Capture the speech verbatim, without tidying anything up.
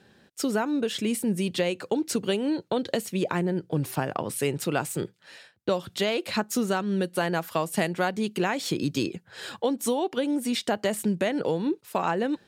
Zusammen beschließen sie, Jake umzubringen und es wie einen Unfall aussehen zu lassen. Doch Jake hat zusammen mit seiner Frau Sandra die gleiche Idee. Und so bringen sie stattdessen Ben um, vor allem